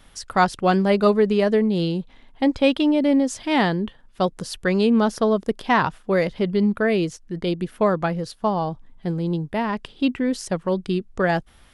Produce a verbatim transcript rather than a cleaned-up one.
crossed one leg over the other knee, and taking it in his hand, felt the springy muscle of the calf where it had been grazed the day before by his fall, and leaning back, he drew several deep breaths.